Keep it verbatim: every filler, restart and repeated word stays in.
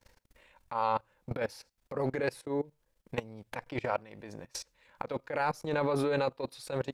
A bez progresu není taky žádný biznis. A to krásně navazuje na to, co jsem